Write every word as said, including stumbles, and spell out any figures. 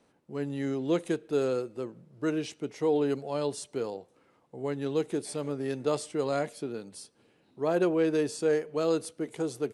When you look at the, the British petroleum oil spill, or when you look at some of the industrial accidents, right away they say, well, it's because the